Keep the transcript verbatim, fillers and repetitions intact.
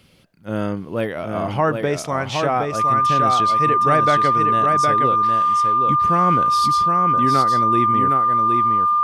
Um, like a um, hard like baseline a hard shot, baseline like in tennis, shot, just like hit it tennis, right back over the net, right back over the net, and say, "Look, you promise, you promise, you're not going to leave me, you're not going to leave me, or